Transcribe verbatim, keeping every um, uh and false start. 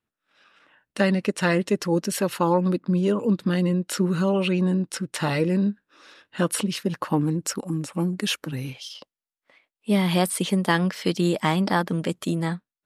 deine geteilte Todeserfahrung mit mir und meinen Zuhörerinnen zu teilen. Herzlich willkommen zu unserem Gespräch. Ja, herzlichen Dank für die Einladung, Bettina.